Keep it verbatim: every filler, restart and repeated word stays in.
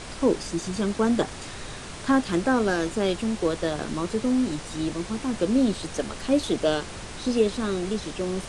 后息息相关的。他谈到了在中国的毛泽东以及文化大革命是怎么开始的，世界上历史中